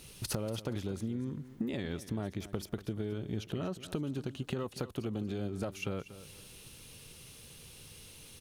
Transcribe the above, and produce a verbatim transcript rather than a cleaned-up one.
Wcale aż tak źle z nim nie jest. Ma jakieś perspektywy jeszcze raz? Czy to będzie taki kierowca, który będzie zawsze